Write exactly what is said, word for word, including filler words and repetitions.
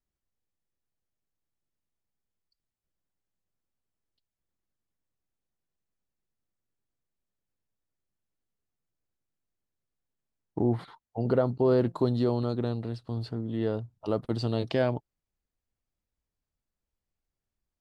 Uf, un gran poder conlleva una gran responsabilidad. A la persona que amo.